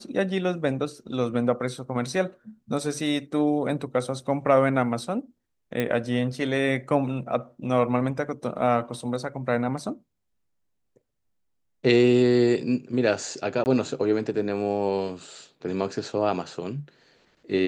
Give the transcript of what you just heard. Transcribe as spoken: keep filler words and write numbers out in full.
y allí los vendo, los vendo a precio comercial. No sé si tú en tu caso has comprado en Amazon. Eh, allí en Chile com- a- normalmente acostu- acostumbras a comprar en Amazon. Eh, n- mira, s- acá, bueno, s- obviamente tenemos, tenemos acceso a Amazon.